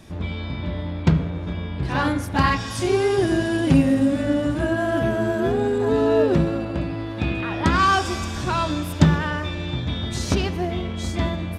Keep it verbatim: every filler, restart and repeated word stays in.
Comes back to you. At last it comes back, shivers and